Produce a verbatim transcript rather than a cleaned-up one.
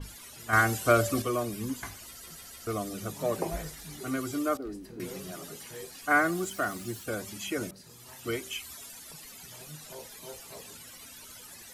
and personal belongings, along with her body, and there was another intriguing element. Anne was found with thirty shillings, which,